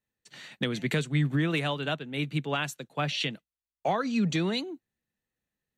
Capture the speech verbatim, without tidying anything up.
And it was because we really held it up and made people ask the question, are you doing